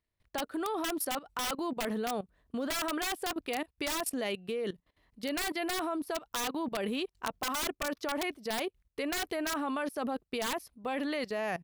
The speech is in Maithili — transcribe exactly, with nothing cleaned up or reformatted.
तखनो हमसब आगू बढ़लहुँ मुदा हमरासभकेँ प्यास लागि गेल, जेना जेना हमसब आगू बढ़ी आ पहाड़ पर चढ़ैत जाइ तेना तेना हमरसभक प्यास बढ़ले जाय।